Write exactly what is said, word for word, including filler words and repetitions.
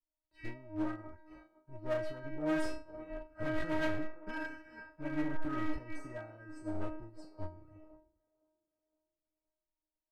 to rock. You guys ready, boys? Number three, takes the eyes, the nipples only.